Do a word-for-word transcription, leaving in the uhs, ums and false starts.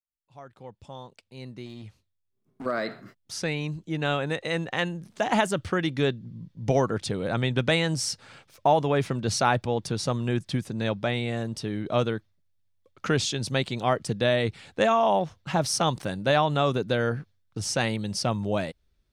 hardcore punk indie right scene, you know, and and and that has a pretty good border to it. I mean, the bands all the way from Disciple to some new Tooth and Nail band to other Christians making art today, they all have something. They all know that they're the same in some way.